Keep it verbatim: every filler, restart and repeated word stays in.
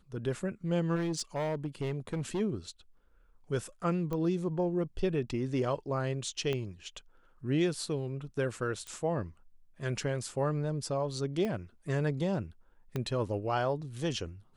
the different memories all became confused. With unbelievable rapidity, the outlines changed, reassumed their first form, and transformed themselves again and again until the wild vision